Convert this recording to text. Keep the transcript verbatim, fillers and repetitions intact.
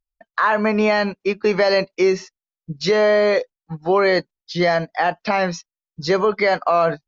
Armenian equivalent is Zaporizhian, at times Zaporizhian or